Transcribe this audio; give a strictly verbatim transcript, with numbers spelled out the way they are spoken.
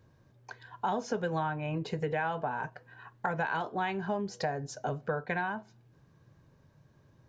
Also belonging to the Daubach are the outlying homesteads of Birkenhof,